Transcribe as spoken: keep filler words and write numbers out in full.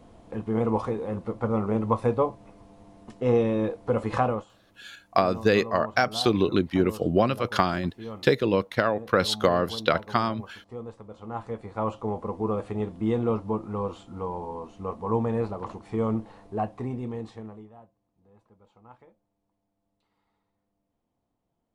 el primer, boje, el, perdón, el primer boceto, eh, pero fijaros. Uh, they are absolutely beautiful, one of a kind. Take a look, carol press scarves dot com. Fijaos cómo procuro definir bien los, los, los, los volúmenes, la construcción, la tridimensionalidad de este personaje.